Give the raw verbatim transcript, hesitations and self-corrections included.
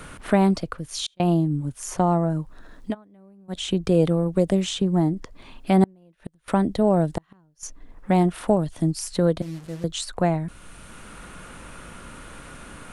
frantic with shame, with sorrow, not knowing what she did or whither she went, Anna made for the front door of the house, ran forth and stood in the village square.